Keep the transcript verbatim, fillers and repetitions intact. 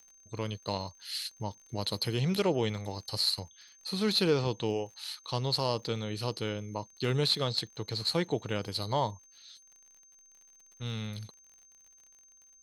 그러니까 막 맞아 되게 힘들어 보이는 것 같았어. 수술실에서도 간호사든 의사든 막 열 몇 시간씩도 계속 서 있고 그래야 되잖아. 음,